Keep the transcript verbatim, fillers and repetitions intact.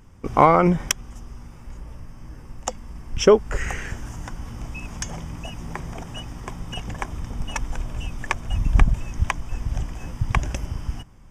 On, choke,